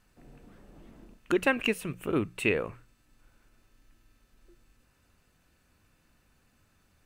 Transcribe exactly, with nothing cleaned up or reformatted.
Good time to get some food, too.